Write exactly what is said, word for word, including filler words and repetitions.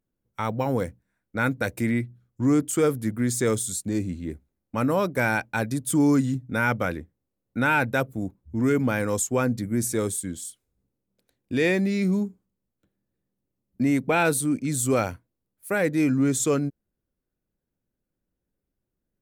agbanwe na ntakịrị ruo twelve degrees Celsius n'ehihie, mana ọ ga-adịtụ oyi n'abalị na-adapụ ruo minus one degree Celsius. Lee n'ihu n'ikpeazụ izu a, Friday ruo Sunday